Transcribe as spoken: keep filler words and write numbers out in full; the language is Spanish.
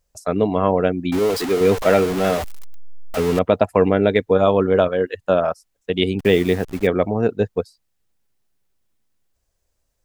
pasando más ahora en vivo, así que voy a buscar alguna, alguna plataforma en la que pueda volver a ver estas series increíbles, así que hablamos de- después.